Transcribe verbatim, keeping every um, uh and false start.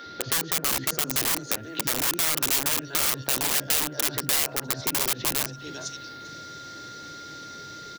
presencia de vecinos y la lucha de la nuestra estabilidad transitada por vecinos y vecinas.